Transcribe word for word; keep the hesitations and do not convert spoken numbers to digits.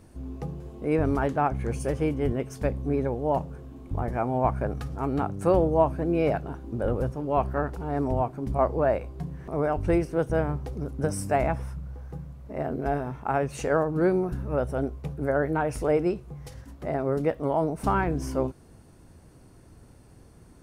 Even my doctor said he didn't expect me to walk like I'm walking. I'm not full walking yet, but with a walker, I am walking part way. I'm real pleased with the, the staff, and uh, I share a room with a very nice lady, and we're getting along fine. So.